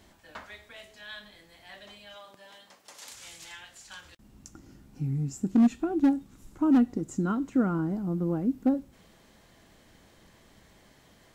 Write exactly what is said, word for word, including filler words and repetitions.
the brick red done and the ebony all done, and now it's time to... Here's the finished project. Product. It's not dry all the way, but